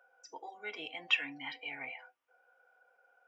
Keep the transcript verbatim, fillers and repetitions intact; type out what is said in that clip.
We're already entering that area.